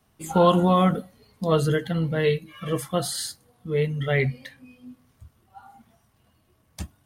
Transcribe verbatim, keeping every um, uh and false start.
The foreword was written by Rufus Wainwright.